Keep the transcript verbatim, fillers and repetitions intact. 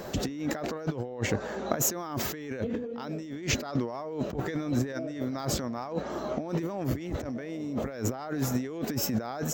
em Catolé do Rocha. Vai ser uma feira a nível estadual, por que não dizer a nível nacional, onde vão vir também empresários de outras cidades